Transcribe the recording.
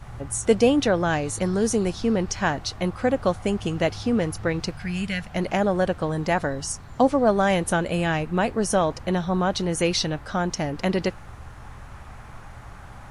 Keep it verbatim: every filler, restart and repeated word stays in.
The danger lies in losing the human touch and critical thinking that humans bring to creative and analytical endeavors. Over-reliance on A I might result in a homogenization of content and a